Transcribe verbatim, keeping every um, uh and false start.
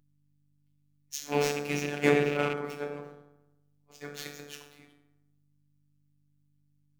Se você quiser realizar um projeto, você precisa discutir.